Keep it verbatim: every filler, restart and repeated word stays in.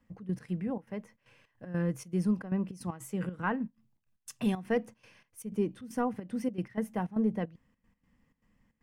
beaucoup de tribus, en fait. Euh, c'est des zones quand même qui sont assez rurales. Et en fait, c'était tout ça, en fait, tous ces décrets, c'était afin d'établir